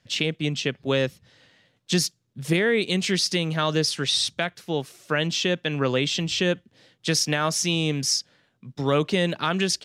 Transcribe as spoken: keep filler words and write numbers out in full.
championship with. Just very interesting how this respectful friendship and relationship just now seems broken. I'm just